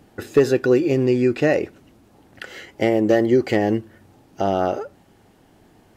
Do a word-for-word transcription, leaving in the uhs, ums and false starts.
physically in the U K. And then you can uh,